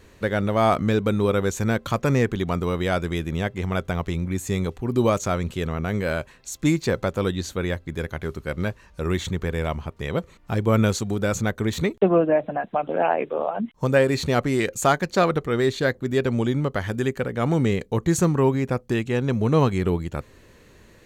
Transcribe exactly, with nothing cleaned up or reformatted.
ගන්නවා මෙල්බන් නුවර වෙසෙන කතනය පිළිබඳව ව්‍යාධ වේදිනියක්. එහෙම නැත්නම් අපි ඉංග්‍රීසියෙන් පුරුදු භාෂාවෙන් කියනවා නම් ස්පීච් පැතොලොජිස්ට්වරියක් විදිහට කටයුතු කරන රිෂ්නි පෙරේරා මහත්මියව. අයිබෝන් සුබෝදෑසනක් රිෂ්නි. සුබෝදෑසනක් මතුරා අයිබෝන්. හොඳයි රිෂ්නි, අපි සාකච්ඡාවට ප්‍රවේශයක් විදිහට මුලින්ම පැහැදිලි කරගමු මේ ඔටිසම් රෝගී තත්ත්වය කියන්නේ මොන වගේ රෝගී තත්ත්වයක්ද?